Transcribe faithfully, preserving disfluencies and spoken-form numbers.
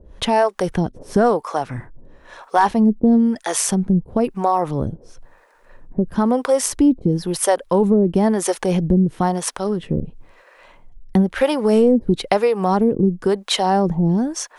child they thought so clever, laughing at them as something quite marvelous. Her commonplace speeches were said over again as if they had been the finest poetry. And the pretty ways which every moderately good child has